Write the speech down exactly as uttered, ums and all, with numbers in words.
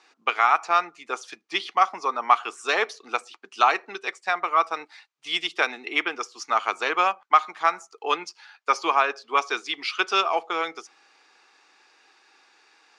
Beratern, die das für dich machen, sondern mach es selbst und lass dich begleiten mit externen Beratern, die dich dann enablen, dass du es nachher selber machen kannst und dass du halt, du hast ja sieben Schritte aufgehört, das